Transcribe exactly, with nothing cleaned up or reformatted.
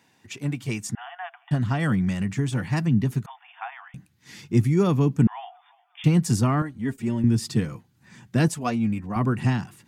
Research indicates nine out of ten hiring managers are having difficulty hiring. If you have open roles, chances are you're feeling this too. That's why you need Robert Half.